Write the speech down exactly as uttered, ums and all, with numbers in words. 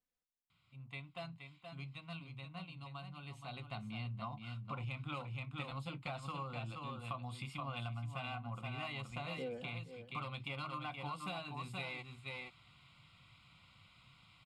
Intentan, intentan, lo intentan, lo intentan y nomás no les sale tan bien, ¿no? Por ejemplo, por ejemplo, tenemos el caso del, del famosísimo de la manzana mordida, ya sabes, que prometieron una cosa desde...